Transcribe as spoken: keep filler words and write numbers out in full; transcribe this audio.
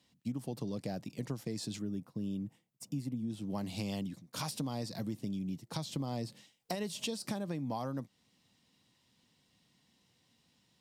beautiful to look at. The interface is really clean. It's easy to use with one hand. You can customize everything you need to customize. And it's just kind of a modern